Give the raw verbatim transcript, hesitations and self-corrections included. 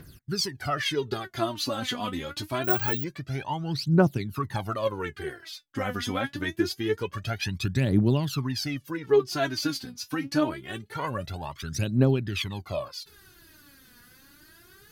Visit carshield.com slash audio to find out how you could pay almost nothing for covered auto repairs. Drivers who activate this vehicle protection today will also receive free roadside assistance, free towing, and car rental options at no additional cost.